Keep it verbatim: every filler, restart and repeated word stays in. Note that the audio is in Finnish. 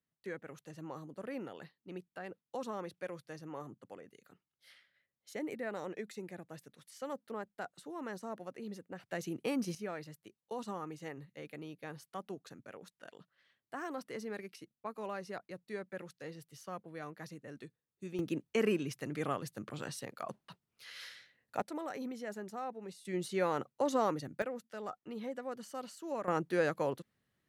työperusteisen maahanmuuton rinnalle, nimittäin osaamisperusteisen maahanmuuttopolitiikan. Sen ideana on yksinkertaistetusti sanottuna, että Suomeen saapuvat ihmiset nähtäisiin ensisijaisesti osaamisen eikä niinkään statuksen perusteella. Tähän asti esimerkiksi pakolaisia ja työperusteisesti saapuvia on käsitelty hyvinkin erillisten virallisten prosessien kautta. Katsomalla ihmisiä sen saapumissyyn sijaan osaamisen perusteella, niin heitä voitaisiin saada suoraan työ- ja koulutus.